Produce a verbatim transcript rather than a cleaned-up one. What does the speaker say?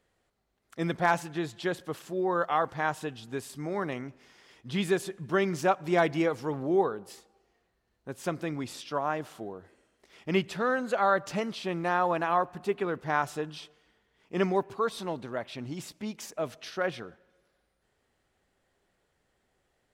In the passages just before our passage this morning, Jesus brings up the idea of rewards. That's something we strive for. And he turns our attention now in our particular passage in a more personal direction. He speaks of treasure.